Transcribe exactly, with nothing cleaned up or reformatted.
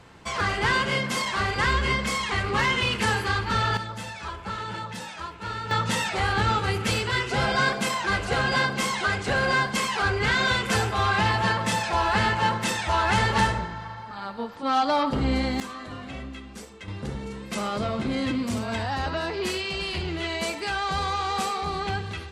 I love him, I love him, and where he goes I'll follow, I'll follow, I'll follow. He'll always be my true love, my true love, my true love. From now until forever, forever, forever. I will follow him, follow him wherever he